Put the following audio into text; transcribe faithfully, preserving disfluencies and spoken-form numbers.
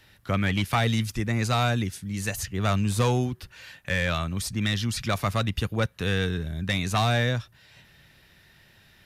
comme les faire léviter dans les airs, les, les attirer vers nous autres. Euh, on a aussi des magies aussi qui leur font faire des pirouettes euh, dans les airs.